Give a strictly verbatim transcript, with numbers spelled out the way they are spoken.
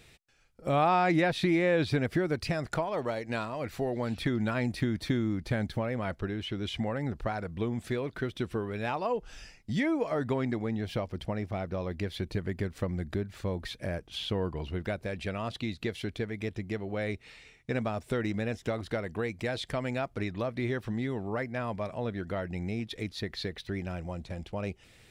Ah, uh, yes, he is. And if you're the tenth caller right now at four one two, nine two two, one zero two zero, my producer this morning, the Pride of Bloomfield, Christopher Rinaldo, you are going to win yourself a twenty-five dollars gift certificate from the good folks at Sorgles. We've got that Janoski's gift certificate to give away in about thirty minutes. Doug's got a great guest coming up, but he'd love to hear from you right now about all of your gardening needs. eight six six, three nine one, one zero two zero.